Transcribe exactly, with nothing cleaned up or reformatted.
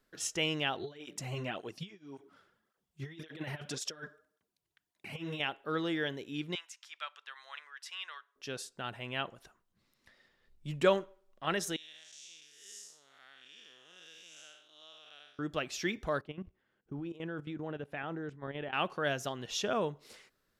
staying out late to hang out with you, you're either going to have to start hanging out earlier in the evening to keep up with their morning routine or just not hang out with them. You don't, honestly, a group like Street Parking, who we interviewed one of the founders, Miranda Alcaraz, on the show,